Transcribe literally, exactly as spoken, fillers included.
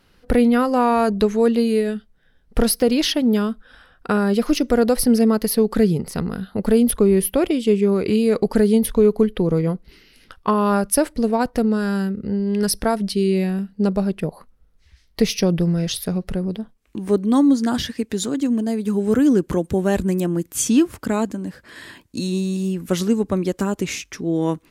Прийняла доволі просте рішення. Я хочу передовсім займатися українцями, українською історією і українською культурою. А це впливатиме насправді на багатьох. Ти що думаєш з цього приводу? В одному з наших епізодів ми навіть говорили про повернення митців вкрадених. І важливо пам'ятати, що